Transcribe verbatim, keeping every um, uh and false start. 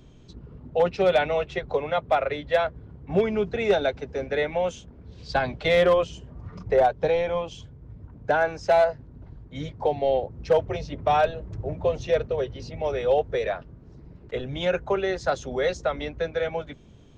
ocho de la noche, con una parrilla muy nutrida en la que tendremos zanqueros, teatreros, danza y como show principal un concierto bellísimo de ópera. El miércoles a su vez también tendremos